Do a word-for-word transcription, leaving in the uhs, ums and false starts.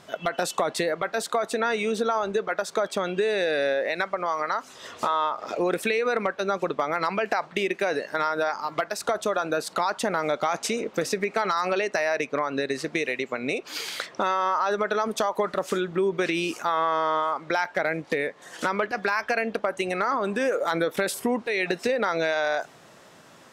பட்டர்ஸ்காட்சு பட்டர்ஸ்காட்ச்னா யூஸ்வலாக வந்து பட்டர்ஸ்காட்ச் வந்து என்ன பண்ணுவாங்கன்னா ஒரு ஃப்ளேவர் மட்டும்தான் கொடுப்பாங்க. நம்மள்ட்ட அப்படி இருக்காது. நான் அந்த பட்டர்ஸ்காட்சோட அந்த ஸ்காட்சை நாங்கள் காய்ச்சி ஸ்பெசிஃபிக்காக நாங்களே தயாரிக்கிறோம் அந்த ரெசிபி ரெடி பண்ணி. அது மட்டும் இல்லாமல் choco truffle, blueberry, black currant. நம்மள்ட்ட பிளாக் கரண்ட் பார்த்திங்கன்னா வந்து அந்த ஃப்ரெஷ் ஃப்ரூட்டை எடுத்து நாங்கள்